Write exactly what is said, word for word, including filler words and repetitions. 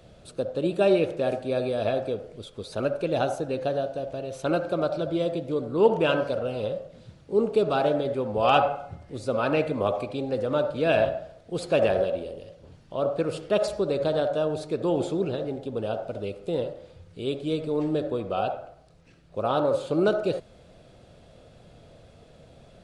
उसका तरीका ये इख्तियार किया गया है कि उसको सनद के लिहाज से देखा जाता है। पहले सनद का मतलब यह है कि जो लोग बयान कर रहे हैं उनके बारे में जो मवाद उस ज़माने के मुहक्किकीन ने जमा किया है उसका जायज़ा लिया जाए, और फिर उस टेक्स्ट को देखा जाता है। उसके दो उसूल हैं जिनकी बुनियाद पर देखते हैं। एक ये कि उनमें कोई बात कुरान और सुन्नत के